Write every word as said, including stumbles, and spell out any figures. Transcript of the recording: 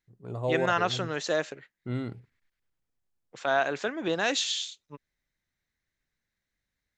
اللي هو يمنع نفسه انه يسافر. امم فالفيلم بيناقش